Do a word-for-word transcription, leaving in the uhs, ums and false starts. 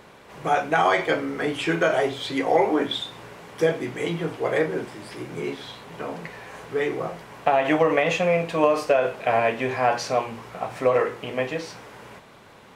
But now I can make sure that I see always third dimensions, whatever this thing is, you know, very well. Uh, you were mentioning to us that uh, you had some uh, flutter images.